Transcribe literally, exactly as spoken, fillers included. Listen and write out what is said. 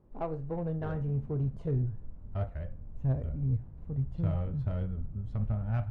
I was born in nineteen forty-two. Okay. So, so yeah, forty-two. So, so the, sometime after